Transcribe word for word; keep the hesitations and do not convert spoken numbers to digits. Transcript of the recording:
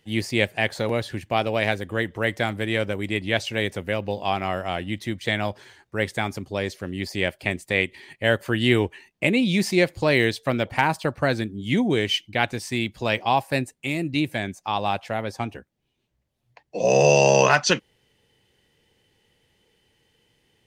U C F X O S, which, by the way, has a great breakdown video that we did yesterday. It's available on our uh, YouTube channel. Breaks down some plays from U C F Kent State. Eric, for you, any U C F players from the past or present you wish got to see play offense and defense a la Travis Hunter? Oh, that's a